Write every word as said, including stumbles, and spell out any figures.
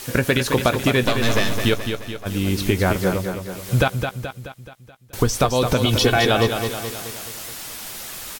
Preferisco partire da un esempio di spiegarvelo. Da, da, da, da, da, da. Questa volta vincerai la lotta.